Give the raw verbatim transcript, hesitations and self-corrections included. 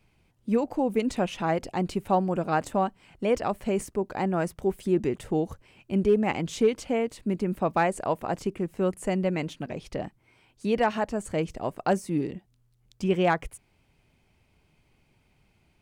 Joko Winterscheid, ein T V-Moderator, lädt auf Facebook ein neues Profilbild hoch, in dem er ein Schild hält mit dem Verweis auf Artikel vierzehn der Menschenrechte. Jeder hat das Recht auf Asyl. Die Reaktion